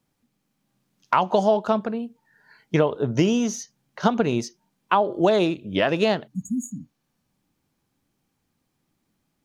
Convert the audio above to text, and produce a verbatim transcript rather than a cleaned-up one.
alcohol company. You know, these companies outweigh, yet again,